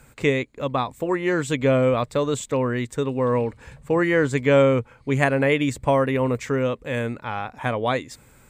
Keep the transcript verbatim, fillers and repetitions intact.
kick about four years ago. I'll tell this story to the world. Four years ago, we had an eighties party on a trip, and I had a white